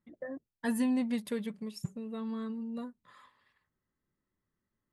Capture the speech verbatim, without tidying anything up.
Azimli bir çocukmuşsun zamanında.